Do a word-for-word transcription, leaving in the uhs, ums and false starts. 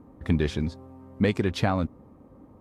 conditions make it a challenge.